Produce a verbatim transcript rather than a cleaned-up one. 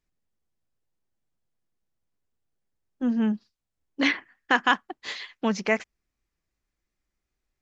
Ujú. Música